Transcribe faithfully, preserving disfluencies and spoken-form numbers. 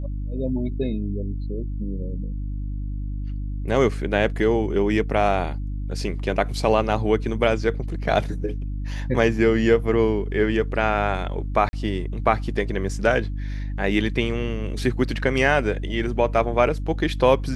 Pega muito ainda, não sei o que, velho. Não, eu, fui- na época eu, eu ia pra. Assim, porque andar com celular na rua aqui no Brasil é complicado, né? Mas eu ia pro. Eu ia pra o parque. Um parque que tem aqui na minha cidade. Aí ele tem um, um circuito de caminhada e eles botavam várias Pokéstops